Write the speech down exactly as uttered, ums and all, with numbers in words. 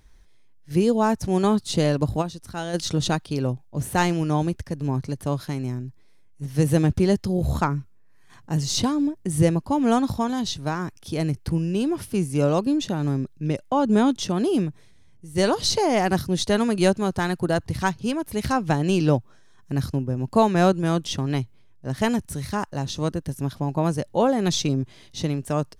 והיא רואה תמונות של בחורה שצריכה לרדת שלושה קילו, עושה אימונור מתקדמות לצורך העניין, וזה מפיל את רוחה. אז שם זה מקום לא נכון להשוואה, כי הנתונים הפיזיולוגיים שלנו הם מאוד מאוד שונים. זה לא שאנחנו שתינו מגיעות מאותה נקודת פתיחה, היא מצליחה ואני לא. אנחנו במקום מאוד מאוד שונה. ולכן את צריכה להשוות את עצמך במקום הזה, או לנשים שנמצאות